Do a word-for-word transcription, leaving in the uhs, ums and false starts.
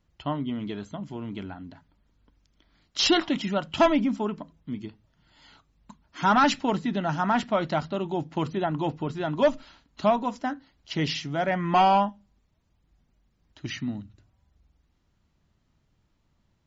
تا میگیم انگلستان فوری میگه لندن. چهل تا کشور تا میگیم فوری پا... میگه همش پرسیدن و همش پایتخت‌ها رو گفت پرسیدن گفت پرسیدن گفت تا گفتن کشور ما توش موند.